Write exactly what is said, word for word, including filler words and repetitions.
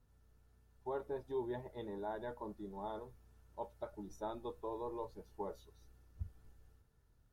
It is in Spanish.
Fuertes lluvias en el área continuaron obstaculizando todos los esfuerzos.